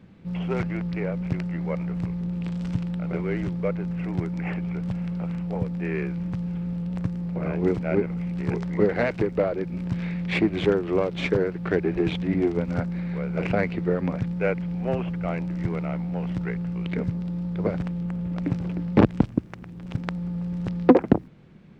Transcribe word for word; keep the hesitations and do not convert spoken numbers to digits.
Absolutely, absolutely wonderful. And the way you've got it through with me for four days. Well, we'll we're, we're happy about it, and she deserves a large share of the credit, as do you, and I, well, I thank you very much. That's most kind of you, and I'm most grateful. Goodbye.